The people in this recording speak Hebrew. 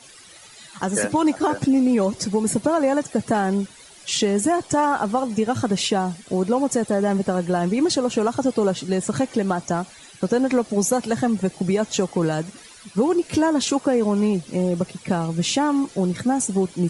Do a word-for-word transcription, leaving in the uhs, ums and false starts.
אז הסיפור נקרא פנימיות, והוא מספר על ילד קטן, שזה עתה עבר דירה חדשה, הוא עוד לא מוצא את הידיים ואת הרגליים, ואמא שלו שולחת אותו לשחק למטה, נותנת לו פרוסת לחם וקוביית שוקולד, והוא נקלע לשוק העירוני אה, בכיכר, ושם הוא נכנס והוא